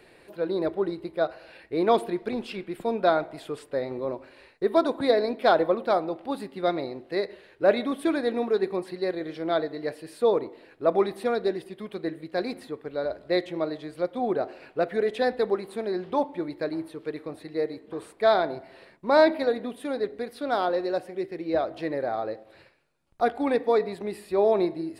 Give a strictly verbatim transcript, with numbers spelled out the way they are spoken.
La linea politica e i nostri principi fondanti sostengono. E vado qui a elencare, valutando positivamente, la riduzione del numero dei consiglieri regionali e degli assessori, l'abolizione dell'istituto del vitalizio per la decima legislatura, la più recente abolizione del doppio vitalizio per i consiglieri toscani, ma anche la riduzione del personale della segreteria generale. Alcune poi dismissioni di